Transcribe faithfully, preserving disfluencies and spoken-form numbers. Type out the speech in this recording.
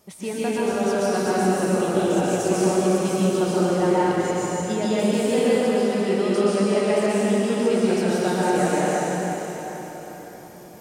Sientas sobre sustancias antiguas que son infinitos tolerantes y a diez de sus individuos que viajan en mil sustancias.